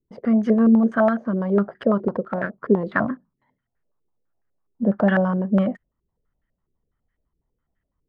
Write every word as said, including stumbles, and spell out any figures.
確かに自分もさ、そのよく京都とか来るじゃん。だからなんだね。